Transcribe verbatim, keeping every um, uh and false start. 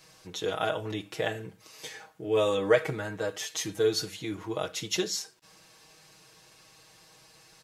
And uh, I only can well recommend that to those of you who are teachers.